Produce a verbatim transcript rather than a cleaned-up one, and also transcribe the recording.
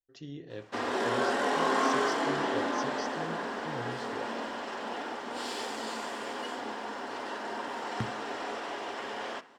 thirty F sixty F sixty minus one.